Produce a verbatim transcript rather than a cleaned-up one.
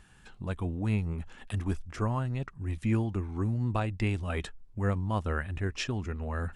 like a wing, and withdrawing it revealed a room by daylight where a mother and her children were.